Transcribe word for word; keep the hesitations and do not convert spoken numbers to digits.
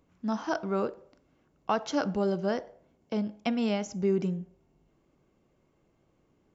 Northolt Road Orchard Boulevard and M A S Building